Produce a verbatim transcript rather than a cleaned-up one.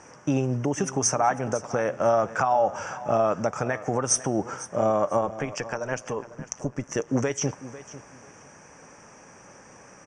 i industrijsku saradnju, dakle, kao dakle, neku vrstu priče kada nešto kupite u većim